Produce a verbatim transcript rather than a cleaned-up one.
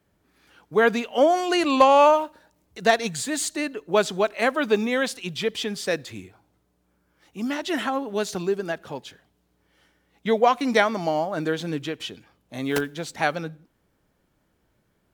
where the only law that existed was whatever the nearest Egyptian said to you. Imagine how it was to live in that culture. You're walking down the mall and there's an Egyptian, and you're just having a